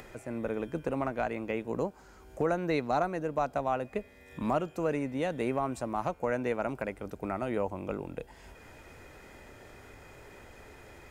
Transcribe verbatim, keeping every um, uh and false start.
என்பவர்களுக்கு திருமண காரியம் கைகூடும். குழந்தை வரம் எதிர்பார்த்தவாளுக்கு மருத்துவ ரீதியாக தெய்வாம்சமாக குழந்தை வரம் கிடைக்கிறதுக்குண்டான யோகங்கள் உண்டு.